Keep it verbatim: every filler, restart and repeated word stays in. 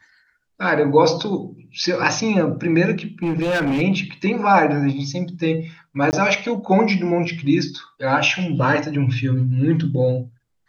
Cara, eu gosto, se- assim, o primeiro que me vem à mente, que tem vários, né, a gente sempre tem, mas eu acho que o Conde de Monte Cristo, eu acho um baita de um filme, muito bom.